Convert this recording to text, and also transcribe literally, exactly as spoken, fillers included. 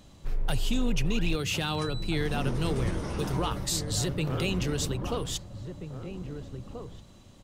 A huge meteor shower appeared out of nowhere, with rocks zipping dangerously close. Zipping dangerously close.